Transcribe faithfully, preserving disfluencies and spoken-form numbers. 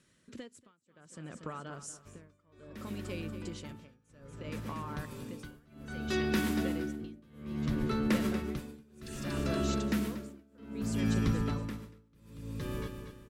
that sponsored us and that brought us. They're called the Comité de Champagne. So they are this organization that is in the region that established mostly for research and development.